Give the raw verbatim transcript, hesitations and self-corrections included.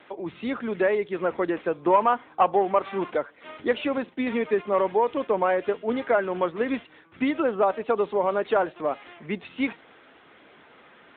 Усіх людей, які знаходяться вдома або в маршрутках. Якщо ви спізнюєтесь на роботу, то маєте унікальну можливість підлизатися до свого начальства. Від всіх